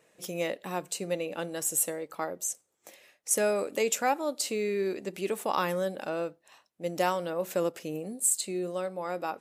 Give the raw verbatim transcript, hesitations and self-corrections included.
making it have too many unnecessary carbs. So they traveled to the beautiful island of Mindanao, Philippines, to learn more about